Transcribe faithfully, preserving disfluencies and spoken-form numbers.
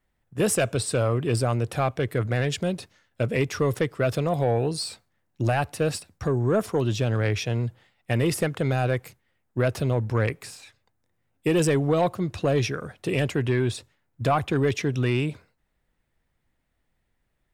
This episode is on the topic of management of atrophic retinal holes, latticed peripheral degeneration, and asymptomatic retinal breaks. It is a welcome pleasure to introduce Doctor Richard Lee.